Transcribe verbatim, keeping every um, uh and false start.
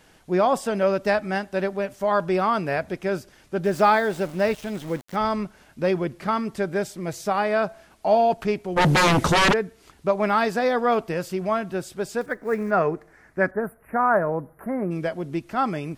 We also know that that meant that it went far beyond that, because the desires of nations would come. They would come to this Messiah. All people would be included. But when Isaiah wrote this, he wanted to specifically note that this child king that would be coming